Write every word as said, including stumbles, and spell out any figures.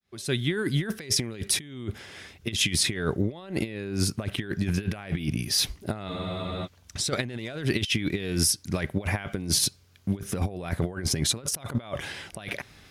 So you're you're facing really two issues here. One is like your the diabetes. Uh, so and then the other issue is like what happens with the whole lack of organs thing. So let's talk about like